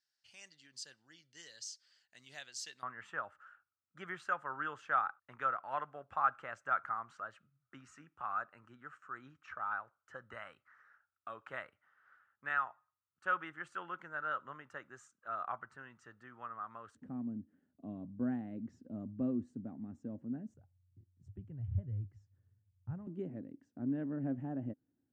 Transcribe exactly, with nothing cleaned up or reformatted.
handed you and said, read this, and you have it sitting on your shelf, give yourself a real shot and go to audiblepodcast.com slash bcpod and get your free trial today. Okay. Now, Toby, if you're still looking that up, let me take this uh, opportunity to do one of my most common uh, brags, uh, boasts about myself, and that's, speaking of headaches, I don't get headaches. I never have had a headache.